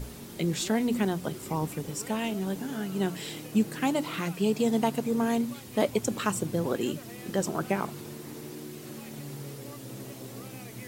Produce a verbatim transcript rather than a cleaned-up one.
and you're starting to kind of like fall for this guy, and you're like, oh, you know, you kind of have the idea in the back of your mind that it's a possibility it doesn't work out.